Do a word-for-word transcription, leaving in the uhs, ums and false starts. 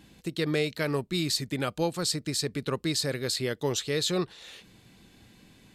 και με ικανοποίηση την απόφαση της Επιτροπής Εργασιακών Σχέσεων